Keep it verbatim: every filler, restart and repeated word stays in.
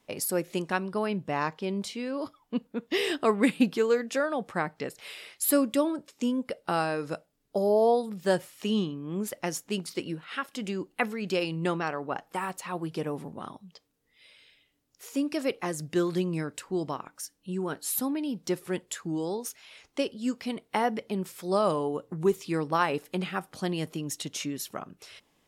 So I think I'm going back into a regular journal practice. So don't think of all the things as things that you have to do every day, no matter what. That's how we get overwhelmed. Think of it as building your toolbox. You want so many different tools that you can ebb and flow with your life and have plenty of things to choose from.